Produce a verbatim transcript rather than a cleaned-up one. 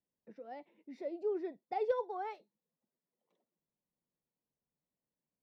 谁谁就是胆小鬼。